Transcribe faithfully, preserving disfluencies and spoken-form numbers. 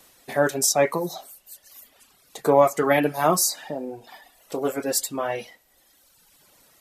inheritance cycle to go after Random House and deliver this to my